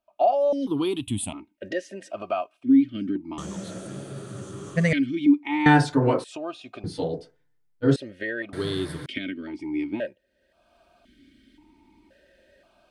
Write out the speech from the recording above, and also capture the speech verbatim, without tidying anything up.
all the way to Tucson, a distance of about three hundred miles. Depending on who you ask or what source you consult, there are some varied ways of categorizing the event.